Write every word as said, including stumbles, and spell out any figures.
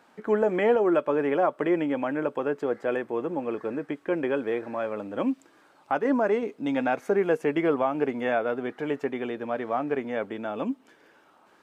உள்ள மேலே உள்ள பகுதிகளை அப்படியே நீங்கள் மண்ணில் புதைச்சி வச்சாலே போதும், உங்களுக்கு வந்து பிக்கண்டுகள் வேகமாக வளர்ந்துடும். அதே மாதிரி நீங்கள் நர்சரியில் செடிகள் வாங்குறீங்க, அதாவது வெற்றிலை செடிகள் இது மாதிரி வாங்குறீங்க அப்படின்னாலும்